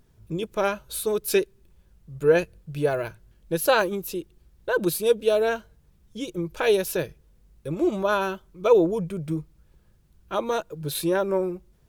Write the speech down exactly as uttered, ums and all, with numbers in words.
nipa so te brɛ biara. Na saa nti na abusua biara yi mpaeɛ sɛ emu mmaa bɛwɔ wo dudu ama abusua no